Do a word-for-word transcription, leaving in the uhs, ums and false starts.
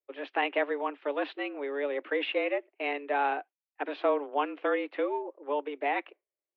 we'll just thank everyone for listening. We really appreciate it. And uh, episode one thirty-two, we'll be back